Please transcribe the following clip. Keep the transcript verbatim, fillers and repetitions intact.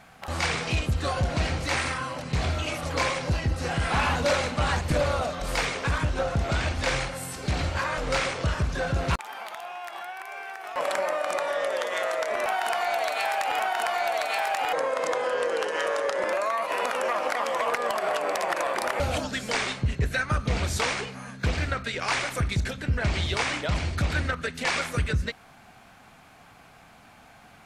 It's going down, it's going down. I love my ducks, I love my ducks, I love my ducks. Holy moly, is that my boy Masoli? Cooking up the offense like he's cooking ravioli. Yep. Cooking up the campus like his name.